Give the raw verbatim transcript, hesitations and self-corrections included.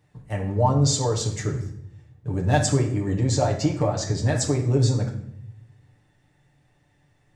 and one source of truth. With NetSuite, you reduce I T costs because NetSuite lives in the